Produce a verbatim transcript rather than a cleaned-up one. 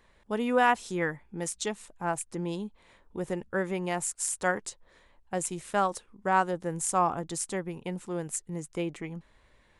"What are you at here, mischief?" asked Demi, with an Irving-esque start, as he felt rather than saw a disturbing influence in his daydream.